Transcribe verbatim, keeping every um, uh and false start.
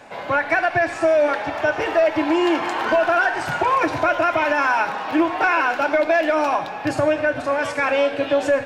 Para cada pessoa que depender de mim, vou estar lá disposto para trabalhar e lutar, dar meu melhor, principalmente para as pessoas mais carentes, que eu tenho certeza.